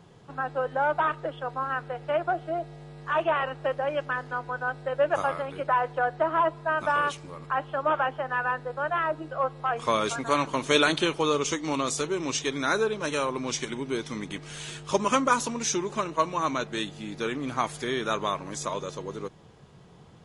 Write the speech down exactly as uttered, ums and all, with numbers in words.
رحمت الله وقت شما هم بخیر باشه. اگر صدای من نامناسبه به خاطر اینکه در جاده هستم و از شما و شنوندگان عزیز عذرخواهی می‌کنم. خواهش می‌کنم خانم. فعلا که خدا رو شکر مناسبه، مشکلی نداریم. اگر حالا مشکلی بود بهتون میگیم. خب می‌خوایم بحثمون رو شروع کنیم. خانم محمد بیگی داریم این هفته در برنامه سعادت آباد رو